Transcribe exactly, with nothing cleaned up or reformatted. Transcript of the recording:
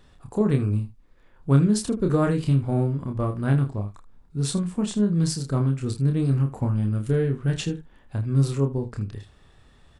Accordingly, when Mister Peggotty came home about nine o'clock, this unfortunate Missus Gummidge was knitting in her corner in a very wretched and miserable condition.